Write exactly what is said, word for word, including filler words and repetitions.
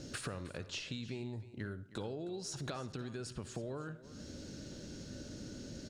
from achieving your goals. I've gone through this before.